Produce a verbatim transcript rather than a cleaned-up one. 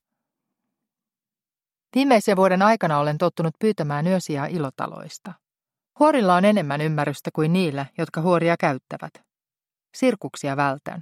Viimeisen vuoden aikana olen tottunut pyytämään yösijaa ilotaloista. Huorilla on enemmän ymmärrystä kuin niillä, jotka huoria käyttävät. Sirkuksia vältän.